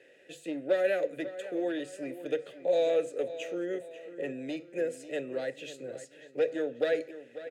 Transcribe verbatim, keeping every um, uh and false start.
ride out victoriously for the cause of truth and meekness and righteousness. Let your right